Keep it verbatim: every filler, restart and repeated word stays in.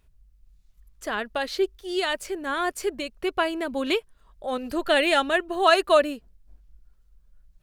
চারপাশে কি আছে না আছে দেখতে পাই না বলে অন্ধকারে আমার ভয় করে।